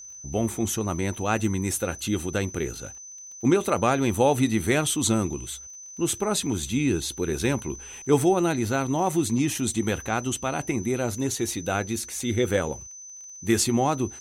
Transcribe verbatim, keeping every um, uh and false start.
Bom funcionamento administrativo da empresa. O meu trabalho envolve diversos ângulos. Nos próximos dias, por exemplo, eu vou analisar novos nichos de mercados para atender às necessidades que se revelam. Desse modo,